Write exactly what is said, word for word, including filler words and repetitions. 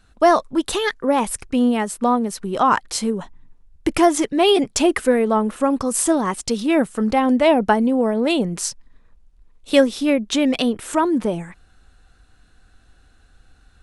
Well, we can't risk being as long as we ought to, because it mayn't take very long for Uncle Silas to hear from down there by New Orleans. He'll hear Jim ain't from there,